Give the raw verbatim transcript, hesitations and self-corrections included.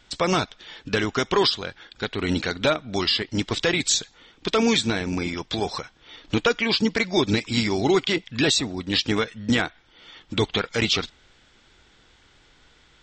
экспонат, далекое прошлое, которое никогда больше не повторится. Потому и знаем мы ее плохо. Но так ли уж непригодны ее уроки для сегодняшнего дня? Доктор Ричард